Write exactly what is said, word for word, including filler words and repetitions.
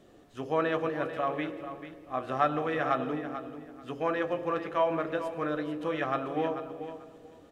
زخون يكون إرتراوي أبزهلو يهلو زخون يكون بوليتيكاو مرقص كون رئيتو يهلو